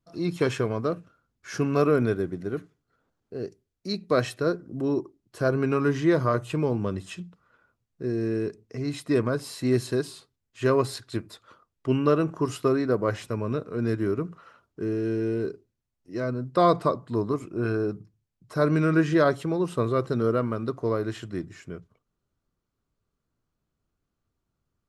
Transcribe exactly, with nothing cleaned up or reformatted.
ilk aşamada şunları önerebilirim. E, ilk başta bu terminolojiye hakim olman için e, H T M L, C S S, JavaScript bunların kurslarıyla başlamanı öneriyorum. E, Yani daha tatlı olur. E, terminolojiye hakim olursan zaten öğrenmen de kolaylaşır diye düşünüyorum.